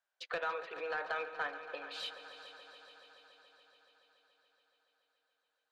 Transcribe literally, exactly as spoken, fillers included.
çıkaran filmlerden bir tanesiymiş.